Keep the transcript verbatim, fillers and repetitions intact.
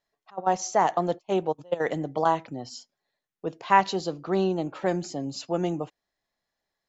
How I sat on the table there in the blackness, with patches of green and crimson swimming before